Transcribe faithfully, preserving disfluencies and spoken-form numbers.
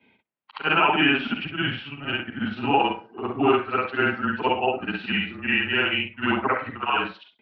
And now is introducing is a lot of work that's going through top of this season, being the only real recognised